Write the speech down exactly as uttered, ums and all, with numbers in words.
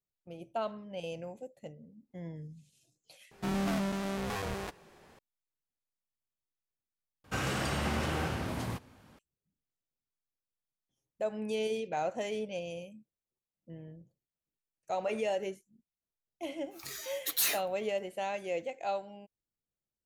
Mỹ Tâm nè, Noo Phước Thịnh. Ừ. Đông Nhi, Bảo Thy nè. Ừ. Còn bây giờ thì còn bây giờ thì sao? Giờ chắc ông